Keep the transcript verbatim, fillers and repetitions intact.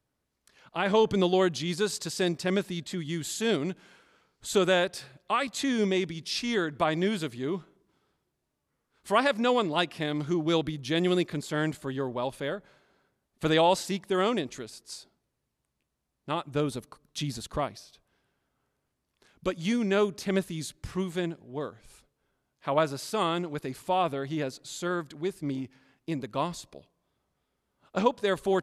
I hope in the Lord Jesus to send Timothy to you soon, so that I too may be cheered by news of you. For I have no one like him who will be genuinely concerned for your welfare, for they all seek their own interests, not those of Jesus Christ. But you know Timothy's proven worth, how as a son with a father he has served with me in the gospel. I hope, therefore,